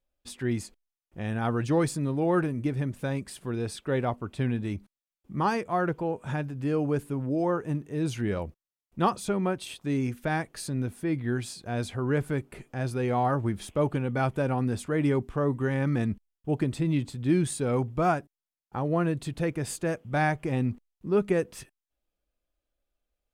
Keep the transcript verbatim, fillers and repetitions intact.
Ministries, and I rejoice in the Lord and give Him thanks for this great opportunity. My article had to deal with the war in Israel. Not so much the facts and the figures, as horrific as they are. We've spoken about that on this radio program and will continue to do so, but I wanted to take a step back and look at